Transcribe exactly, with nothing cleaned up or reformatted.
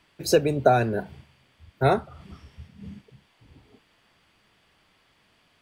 sa bintana. Ha?